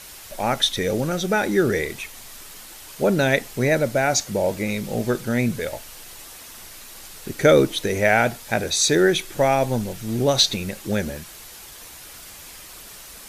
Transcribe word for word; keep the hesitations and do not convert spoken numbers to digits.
oxtail when I was about your age. One night, we had a basketball game over at Grainville. The coach they had had a serious problem of lusting at women.